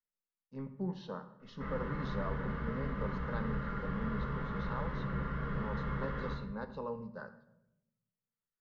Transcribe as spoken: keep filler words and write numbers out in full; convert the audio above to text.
Impulsa i supervisa el compliment dels tràmits i terminis processals en els plets assignats a la Unitat.